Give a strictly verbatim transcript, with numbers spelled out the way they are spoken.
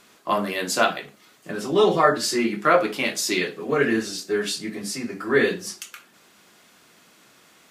on the inside. And it's a little hard to see, you probably can't see it, but what it is is there's you can see the grids